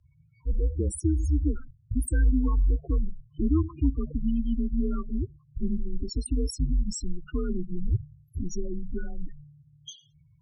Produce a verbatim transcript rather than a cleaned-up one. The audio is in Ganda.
yasinzibwa bisaalibwa okukola era okutuuka ku biyiriro byabwe buli muntu asasula siriisi emitwalo ebiri eza Uganda.